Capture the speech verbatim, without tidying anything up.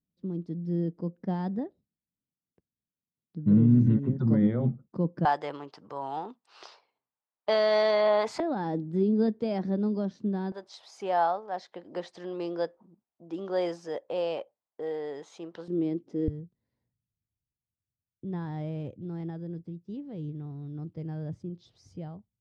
muito de cocada. Do Brasil. Uhum, também eu. Cocada é muito bom. Uh, sei lá, de Inglaterra não gosto nada de especial. Acho que a gastronomia ingla- de inglesa é uh, simplesmente não é, não é nada nutritiva e não, não tem nada assim de especial.